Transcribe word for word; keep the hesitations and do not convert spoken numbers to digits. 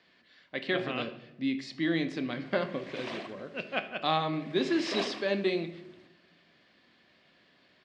I care uh-huh. for the, the experience in my mouth, as it were. um, this is suspending